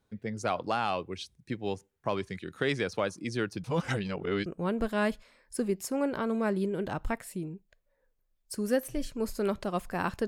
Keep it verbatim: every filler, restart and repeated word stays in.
things out loud, which people probably think you're crazy. That's why it's easier to do, you know. Ohrenbereich sowie Zungenanomalien und Apraxien. Zusätzlich musste noch darauf geachtet